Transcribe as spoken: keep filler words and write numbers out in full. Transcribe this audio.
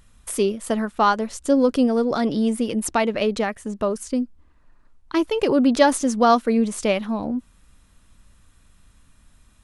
"See," said her father, still looking a little uneasy in spite of Ajax's boasting. "I think it would be just as well for you to stay at home."